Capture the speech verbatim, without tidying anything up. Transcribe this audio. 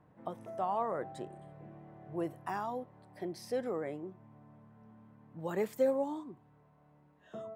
authority without considering, what if they're wrong?